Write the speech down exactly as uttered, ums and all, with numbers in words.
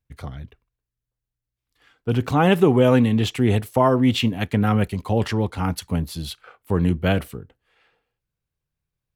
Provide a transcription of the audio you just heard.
declined. The decline of the whaling industry had far-reaching economic and cultural consequences for New Bedford.